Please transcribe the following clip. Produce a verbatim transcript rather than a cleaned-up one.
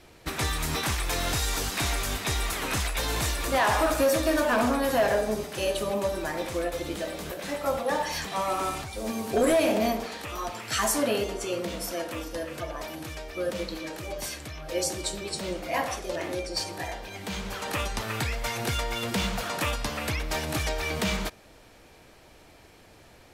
네, 앞으로 계속해서 방송에서 여러분들께 좋은 모습 많이 보여드리도록 할 거고요. 어, 좀 올해에는 어, 가수 레이디제이로서의 모습 더 많이 보여드리려고 어, 열심히 준비 중이니까요. 기대 많이 해주시기 바랍니다.